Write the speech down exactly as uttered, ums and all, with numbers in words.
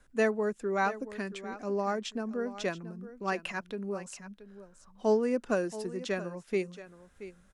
There were throughout the country a large number of gentlemen, like Captain Wilson, wholly opposed to the general feeling.